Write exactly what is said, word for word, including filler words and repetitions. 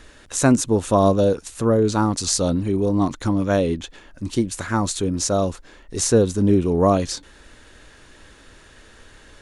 A sensible father throws out a son who will not come of age and keeps the house to himself. It serves the noodle right.